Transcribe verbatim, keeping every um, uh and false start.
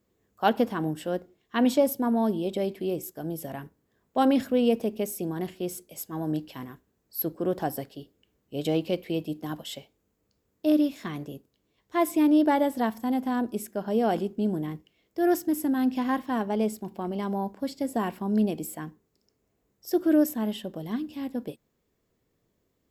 کار که تموم شد همیشه اسممو یه جایی توی ایستگاه میذارم. با میخ روی یه تکه سیمان خیس اسممو میکنم. سوکورو تازاکی. یه جایی که توی دید نباشه. اری خندید. پس یعنی بعد از رفتنت هم ایستگاه‌های عالیت میمونن. درست مثل من که حرف اول اسم و فامیلمو پشت ظرفام مینویسم. سوکورو سرشو بلند کرد و به